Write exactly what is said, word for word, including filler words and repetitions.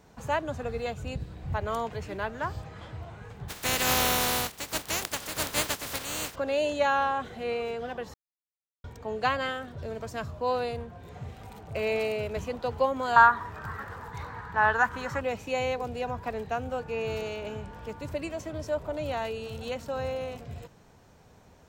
No se lo quería decir para no presionarla, pero estoy contenta, estoy contenta, estoy feliz con ella, eh, una persona con ganas, una persona joven, eh, me siento cómoda. La verdad es que yo se lo decía a ella cuando íbamos calentando que, que estoy feliz de hacer un C dos con ella y, y eso es...